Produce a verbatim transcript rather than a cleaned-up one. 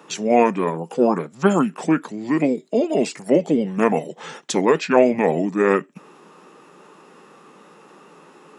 Just wanted to record a very quick little, almost vocal memo to let y'all know that